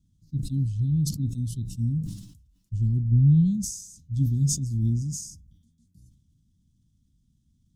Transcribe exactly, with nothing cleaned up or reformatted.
Só que eu já expliquei isso aqui já algumas diversas vezes.